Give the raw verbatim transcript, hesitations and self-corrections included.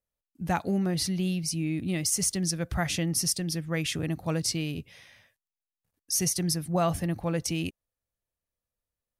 that almost leaves you, you know, systems of oppression, systems of racial inequality, systems of wealth inequality.